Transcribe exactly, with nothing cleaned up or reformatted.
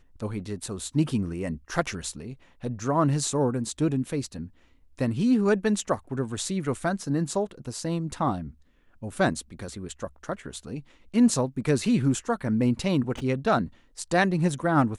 though he did so sneakingly and treacherously, had drawn his sword and stood and faced him, then he who had been struck would have received offence and insult at the same time. Offence because he was struck treacherously, insult because he who struck him maintained what he had done, standing his ground with